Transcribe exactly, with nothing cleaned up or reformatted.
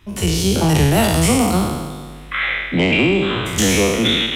T J, on est le maire, bonjour. Bonjour, bonjour à tous.